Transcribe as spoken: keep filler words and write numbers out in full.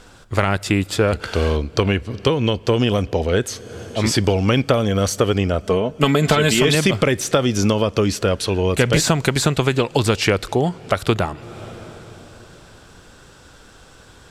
vrátiť. To, to, mi, to, no, to mi len povedz, um, že si bol mentálne nastavený na to, no, mentálne že vieš neba... si predstaviť znova to isté absolvovať keby späť? Som, keby som to vedel od začiatku, tak to dám.